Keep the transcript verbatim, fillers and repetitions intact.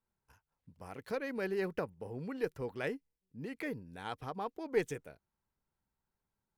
भर्खरै मैले एउटा बहुमूल्य थोकलाई निकै नाफामा पो बेचेँ त।